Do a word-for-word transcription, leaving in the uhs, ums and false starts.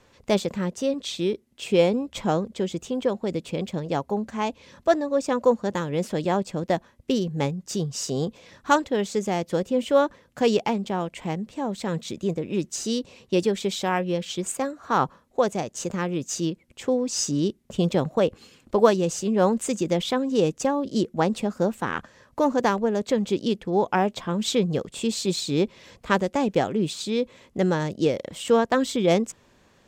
但是他坚持全程，就是听证会的全程要公开，不能够像共和党人所要求的闭门进行。 Hunter 是在昨天说可以按照传票上指定的日期，也就是十二月十三号或在其他日期出席听证会，不过也形容自己的商业交易完全合法。共和党为了政治意图而尝试扭曲事实，他的代表律师那么也说当事人